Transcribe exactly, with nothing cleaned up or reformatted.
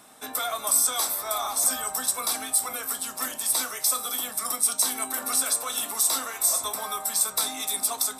Better myself, uh, see I reach my limits whenever you read these lyrics. Under the influence of gin, I've been possessed by evil spirits. I don't wanna be sedated, intoxicated.